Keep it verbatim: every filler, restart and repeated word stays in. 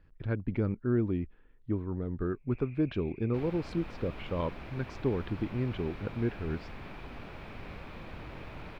It had begun early, you'll remember, with a vigil in a little sweetstuff shop next door to the Angel at Midhurst.